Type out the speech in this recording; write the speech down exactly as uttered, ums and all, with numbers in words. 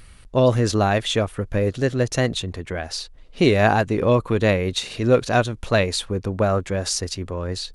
All his life Joffre paid little attention to dress. Here, at the awkward age, he looked out of place with the well-dressed city boys.